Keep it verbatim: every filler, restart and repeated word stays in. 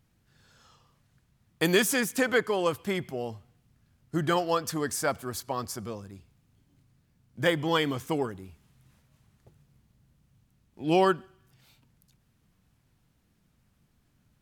And this is typical of people who don't want to accept responsibility. They blame authority. Lord,